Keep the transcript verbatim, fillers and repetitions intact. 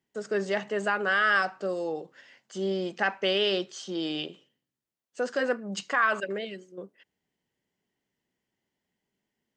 essas coisas de artesanato, de tapete, essas coisas de casa mesmo.